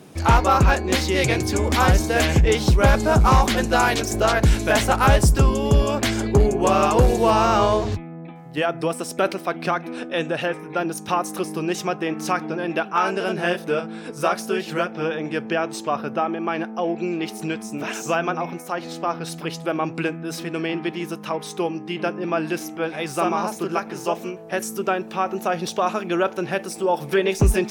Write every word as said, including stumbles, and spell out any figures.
aber halt nicht irgendwo Eis, denn ich rappe auch in deinem Style besser als du. Uh, wow, wow. Ja, yeah, du hast das Battle verkackt. In der Hälfte deines Parts triffst du nicht mal den Takt. Und in der anderen Hälfte sagst du, ich rappe in Gebärdensprache, da mir meine Augen nichts nützen. Was? Weil man auch in Zeichensprache spricht, wenn man blind ist. Phänomen wie diese Taubstummen, die dann immer lispeln. Ey, sag mal, hast du Lack gesoffen? Hättest du deinen Part in Zeichensprache gerappt, dann hättest du auch wenigstens den